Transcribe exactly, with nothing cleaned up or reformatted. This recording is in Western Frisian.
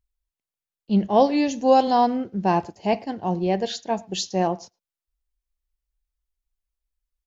Yn al ús buorlânnen waard it hekken al earder strafbesteld.